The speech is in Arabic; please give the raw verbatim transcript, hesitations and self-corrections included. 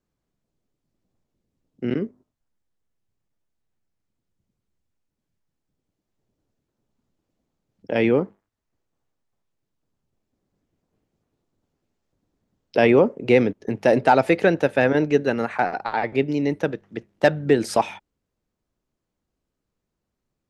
امم. ايوه. ايوه جامد. انت انت على فكره انت فاهمان جدا. انا ح- عاجبني ان انت بت... بتتبل صح.